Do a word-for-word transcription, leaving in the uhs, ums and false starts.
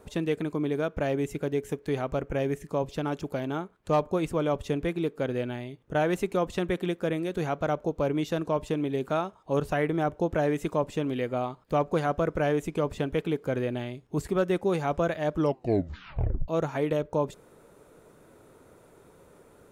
Option देखने को मिलेगा प्राइवेसी का, देख सकते हो यहाँ पर प्राइवेसी का ऑप्शन आ चुका है ना। तो आपको इस वाले ऑप्शन पे क्लिक कर देना है। प्राइवेसी के ऑप्शन पे क्लिक करेंगे तो यहाँ पर आपको परमिशन का ऑप्शन मिलेगा और साइड में आपको प्राइवेसी का ऑप्शन मिलेगा। तो आपको यहाँ पर प्राइवेसी के ऑप्शन पे क्लिक कर देना है। उसके बाद देखो यहाँ पर ऐप लॉक और हाइड ऐप का ऑप्शन